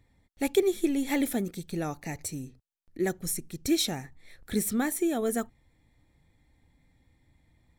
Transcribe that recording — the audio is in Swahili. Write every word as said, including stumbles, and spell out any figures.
Lakini hili halifanyiki kila wakati. La kusikitisha, Krismasi yaweza